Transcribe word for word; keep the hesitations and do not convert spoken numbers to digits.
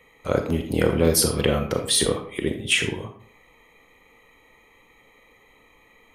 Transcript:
отнюдь не является вариантом «все или ничего».